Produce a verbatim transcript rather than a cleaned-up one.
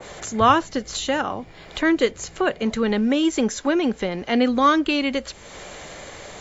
lost its shell, turned its foot into an amazing swimming fin, and elongated its